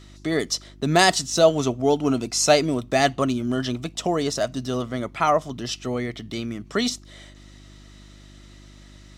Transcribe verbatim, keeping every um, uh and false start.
spirits. The match itself was a whirlwind of excitement, with Bad Bunny emerging victorious after delivering a powerful destroyer to Damian Priest.